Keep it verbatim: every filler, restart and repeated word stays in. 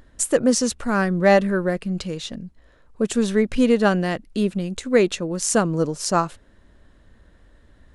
that Missus Prime read her recantation, which was repeated on that evening to Rachel with some little soft